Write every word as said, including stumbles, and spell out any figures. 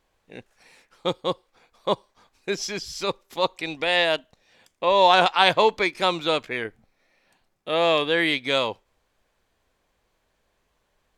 This is so fucking bad. Oh, I, I hope it comes up here. Oh, there you go.